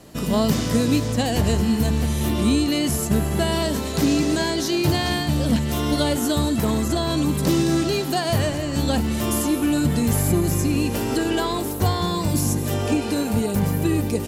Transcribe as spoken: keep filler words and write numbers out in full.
Croque-mitaine, il est ce père imaginaire, présent dans un autre univers, cible des soucis de l'enfance qui deviennent fugues